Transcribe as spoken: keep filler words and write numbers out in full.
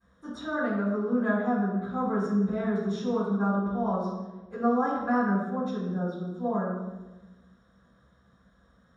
The turning of the lunar heaven covers and bears the shores without a pause, in the like manner fortune does with Flora.